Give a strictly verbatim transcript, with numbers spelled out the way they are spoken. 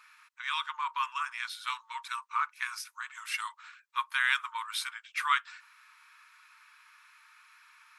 If you look him up online, he has his own Motown podcast and radio show up there in the Motor City, Detroit.